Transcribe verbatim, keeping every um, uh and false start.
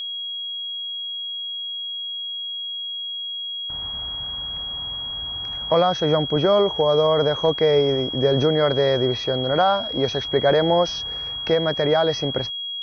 Hola, soy Joan Pujol, jugador de hockey del Júnior de División de Honor A, y os explicaremos qué material es imprescindible.